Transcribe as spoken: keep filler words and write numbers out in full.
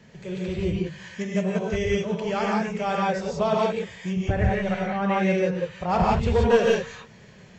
നിന്റെ മുഖത്തേക്ക് നോക്കി ആനന്ദിക്കാനായ സൗഭാഗ്യം ഈ പരമ റഹ്മാനെ പ്രാർത്ഥിച്ചുകൊണ്ട്